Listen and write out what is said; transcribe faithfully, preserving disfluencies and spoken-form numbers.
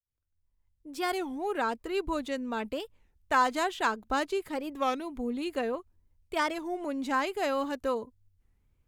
જ્યારે હું રાત્રિભોજન માટે તાજા શાકભાજી ખરીદવાનું ભૂલી ગયો ત્યારે હું મૂંઝાઈ ગયો હતો.